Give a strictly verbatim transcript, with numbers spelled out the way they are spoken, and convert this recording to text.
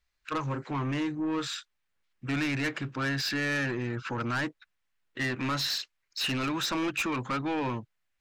Para jugar con amigos, yo le diría que puede ser eh, Fortnite. Eh, más, si no le gusta mucho el juego